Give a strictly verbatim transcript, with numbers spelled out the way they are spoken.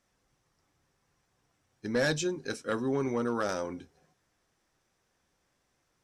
Imagine if everyone went around